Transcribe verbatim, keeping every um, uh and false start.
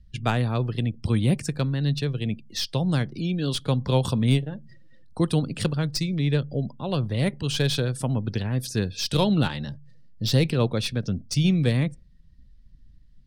bijhouden, waarin ik projecten kan managen, waarin ik standaard e-mails kan programmeren. Kortom, ik gebruik Teamleader om alle werkprocessen van mijn bedrijf te stroomlijnen. En zeker ook als je met een team werkt.